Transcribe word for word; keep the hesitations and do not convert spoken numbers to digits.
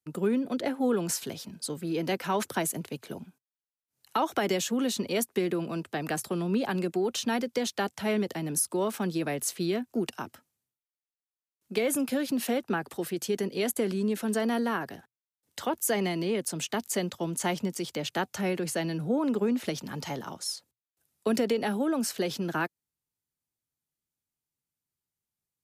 Grün- und Erholungsflächen sowie in der Kaufpreisentwicklung. Auch bei der schulischen Erstbildung und beim Gastronomieangebot schneidet der Stadtteil mit einem Score von jeweils vier gut ab. Gelsenkirchen-Feldmark profitiert in erster Linie von seiner Lage. Trotz seiner Nähe zum Stadtzentrum zeichnet sich der Stadtteil durch seinen hohen Grünflächenanteil aus. Unter den Erholungsflächen ragt